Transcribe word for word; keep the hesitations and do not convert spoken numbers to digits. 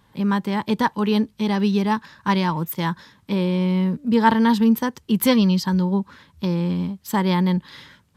ematea eta horien erabilera areagotzea. E, bigarren az behintzat hitz egin izan dugu e, zareanen.